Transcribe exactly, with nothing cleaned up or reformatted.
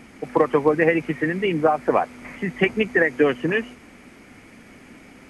O protokolde her ikisinin de imzası var. Siz teknik direktörsünüz.